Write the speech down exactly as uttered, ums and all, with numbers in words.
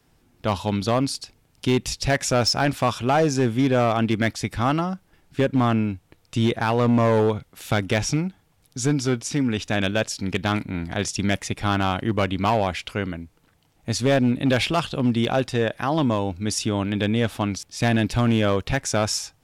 Doch umsonst. Geht Texas einfach leise wieder an die Mexikaner? Wird man die Alamo vergessen? Sind so ziemlich deine letzten Gedanken, als die Mexikaner über die Mauer strömen. Es werden in der Schlacht um die alte Alamo-Mission in der Nähe von San Antonio, Texas,